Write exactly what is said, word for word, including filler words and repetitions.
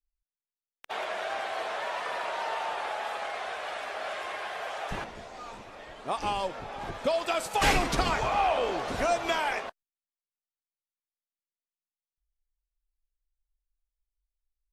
Uh-oh. Goldust final cut. Whoa! Good night.